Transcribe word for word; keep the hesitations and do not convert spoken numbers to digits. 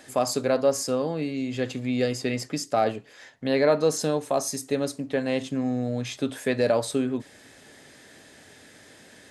Faço graduação e já tive a experiência com estágio. Minha graduação eu faço sistemas com internet no Instituto Federal Sul